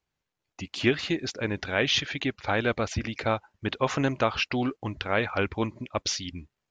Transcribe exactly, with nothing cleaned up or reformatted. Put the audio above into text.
Die Kirche ist eine dreischiffige Pfeilerbasilika mit offenem Dachstuhl und drei halbrunden Apsiden.